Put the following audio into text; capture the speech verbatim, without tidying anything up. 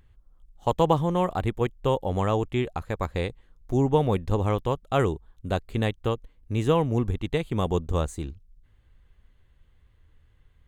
শতবাহনৰ আধিপত্য অমৰাৱতীৰ আশে-পাশে পূৰ্ব মধ্য ভাৰতত আৰু দাক্ষিণাত্যত নিজৰ মূল ভেটীতে সীমাবদ্ধ আছিল।